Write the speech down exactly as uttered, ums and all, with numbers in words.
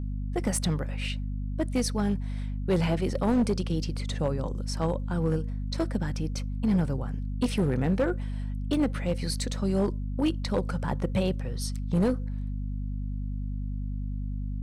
the custom brush. But this one will have its own dedicated tutorial, so I will talk about it in another one. If you remember, in the previous tutorial we talked about the papers, you know?